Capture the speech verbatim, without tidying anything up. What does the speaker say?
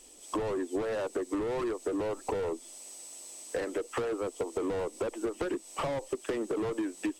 goes where the glory of the Lord goes and the presence of the Lord. That is a very powerful thing the Lord is